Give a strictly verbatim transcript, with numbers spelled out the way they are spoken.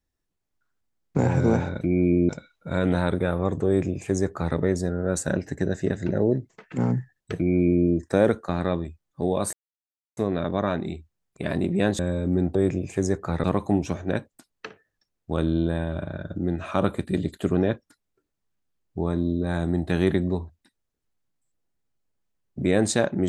واحد واحد. آه ن- انا هرجع برضو ايه للفيزياء الكهربائية زي ما بقى سألت كده فيها في الاول. نعم. التيار الكهربي هو اصلا عبارة عن ايه؟ يعني بينشأ من طير الفيزياء الكهربائية تراكم شحنات، ولا من حركة الكترونات، ولا من تغيير الجهد؟ بينشأ مش